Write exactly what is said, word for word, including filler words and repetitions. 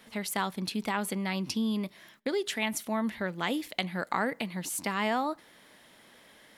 herself in two thousand nineteen really transformed her life and her art and her style.